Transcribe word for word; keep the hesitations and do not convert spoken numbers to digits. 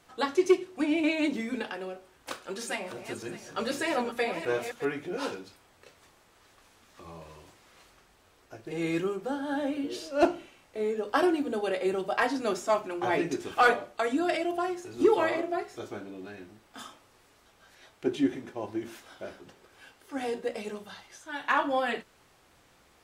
La ti ti when you know. I know it. I'm just saying. I'm just saying I'm a fan. That's pretty good. Oh. I think Edelweiss. Edel. I don't even know what an Edelweiss. I just know soft and white. I think it's a are Are you an Edelweiss? You are Edelweiss? That's my middle name. Oh. But you can call me Fred. Fred the Edelweiss. I, I want